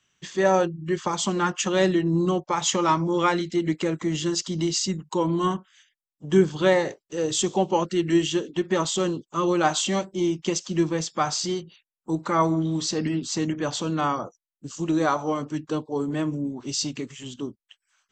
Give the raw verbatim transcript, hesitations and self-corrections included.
faire de façon naturelle, non pas sur la moralité de quelques gens qui décident comment devraient euh, se comporter deux, je- deux personnes en relation et qu'est-ce qui devrait se passer au cas où ces deux, ces deux personnes-là voudraient avoir un peu de temps pour eux-mêmes ou essayer quelque chose d'autre.